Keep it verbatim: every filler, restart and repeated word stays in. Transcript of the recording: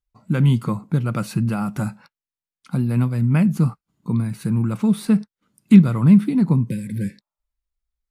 l'amico per la passeggiata. Alle nove e mezzo, come se nulla fosse, il barone infine comparve.